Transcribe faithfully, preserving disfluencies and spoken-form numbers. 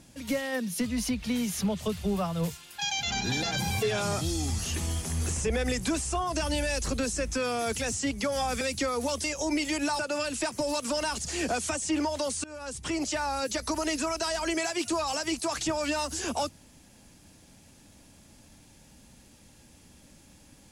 Game, c'est du cyclisme, on te retrouve Arnaud. La F un rouge. C'est même les deux cents derniers mètres de cette euh, classique Gand avec euh, Wout au milieu de la. Ça devrait le faire pour Wout van Aert euh, facilement dans ce euh, sprint. Il y a euh, Giacomo Nizzolo derrière lui, mais la victoire, la victoire qui revient en